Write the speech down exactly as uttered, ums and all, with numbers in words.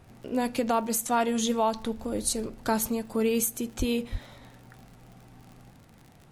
neke dobre stvari u životu koje će kasnije koristiti.